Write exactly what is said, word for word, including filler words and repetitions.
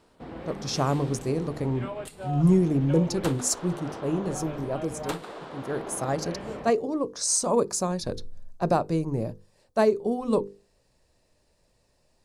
Doctor Sharma was there looking newly minted and squeaky clean as all the others did, looking very excited. They all looked so excited about being there. They all looked